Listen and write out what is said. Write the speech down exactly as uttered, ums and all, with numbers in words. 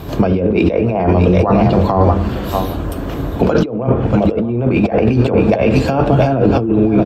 mà giờ nó bị gãy ngàm mà mình quăng trong kho mà cũng ít dùng lắm, mà tự nhiên nó bị gãy cái trục, gãy cái khớp nó đã là hư luôn.